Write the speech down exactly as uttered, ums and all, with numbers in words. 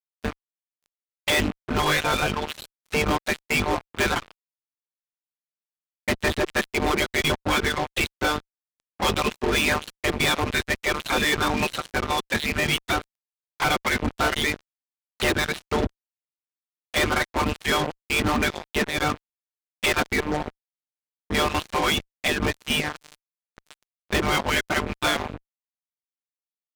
Él no era la luz, sino testigo de la. Este es el testimonio que dio Juan el Bautista cuando los judíos enviaron desde Jerusalén a unos sacerdotes y levitas para preguntarle: ¿quién eres tú? Él reconoció y no negó quién era. Él afirmó: yo no soy el Mesías. De nuevo le preguntaron: